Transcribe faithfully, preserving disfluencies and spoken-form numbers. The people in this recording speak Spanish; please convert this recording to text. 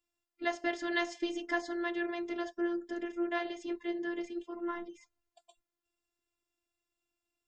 Las personas físicas son mayormente los productores rurales y emprendedores informales.